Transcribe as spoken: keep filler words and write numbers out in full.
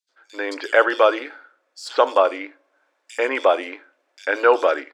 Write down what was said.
named Everybody, Somebody, Anybody, and Nobody.